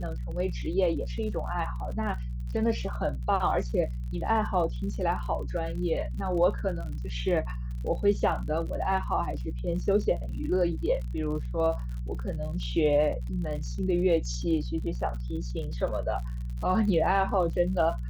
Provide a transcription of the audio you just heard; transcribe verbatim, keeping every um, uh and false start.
能成为职业，也是一种爱好，那真的是很棒。而且你的爱好听起来好专业，那我可能就是我会想的，我的爱好还是偏休闲娱乐一点，比如说我可能学一门新的乐器，学学小提琴什么的。哦，你的爱好真的